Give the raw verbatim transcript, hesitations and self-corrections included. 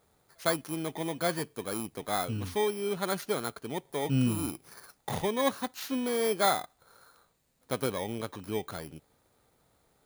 最近のこのガジェットがいいとか、うん、そういう話ではなくてもっと大きい、うん、この発明が例えば音楽業界に